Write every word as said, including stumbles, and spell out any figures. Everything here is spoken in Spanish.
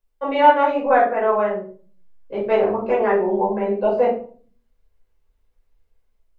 mío no es igual, pero bueno, esperemos que en algún momento se